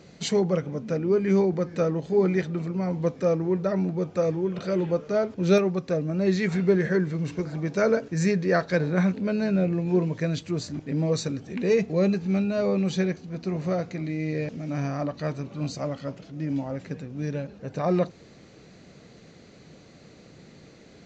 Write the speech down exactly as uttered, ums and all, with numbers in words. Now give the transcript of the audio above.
شو برك بطال، واللي هو بطال وخوه اللي يخدم في المعمل بطال وولد عمه بطال وولد خاله بطال وجاره بطال، ما يجي في بالي حل في مشكلة البطالة يزيد يعقر. نحن نتمنى ان الامور ما كانش توصل لما وصلت اليه، ونتمنى وانه شركة بتروفاك اللي معناها علاقاتها بتونس علاقات قديمة وعلاقات كبيرة تتعلق